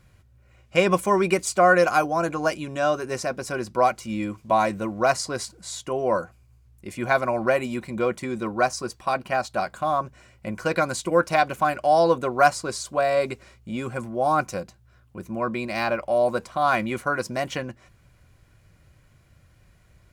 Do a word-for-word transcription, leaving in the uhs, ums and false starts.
Hey, before we get started, I wanted to let you know that this episode is brought to you by The Restless Store. If you haven't already, you can go to the restless podcast dot com and click on the store tab to find all of the Restless swag you have wanted, with more being added all the time. You've heard us mention